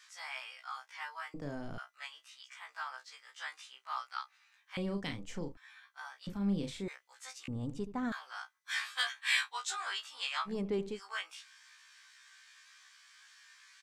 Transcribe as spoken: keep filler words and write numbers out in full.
在呃台湾的媒体看到了这个专题报道，很有感触。呃，一方面也是我自己年纪大了，我终有一天也要面对这个问题。